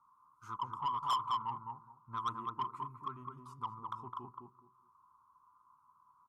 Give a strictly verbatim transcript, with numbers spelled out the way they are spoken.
Je comprends votre argument, ne voyez aucune polémique dans mon propos.